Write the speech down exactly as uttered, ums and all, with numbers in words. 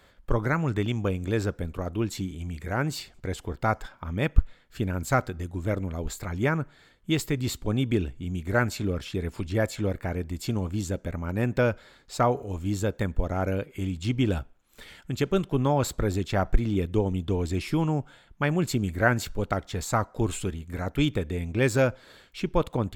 Programul de limbă engleză pentru adulții imigranți, prescurtat A M E P, finanțat de guvernul australian, este disponibil imigranților și refugiaților care dețin o viză permanentă sau o viză temporară eligibilă. Începând cu nouăsprezece aprilie două mii douăzeci și unu, mai mulți imigranți pot accesa cursuri gratuite de engleză și pot continua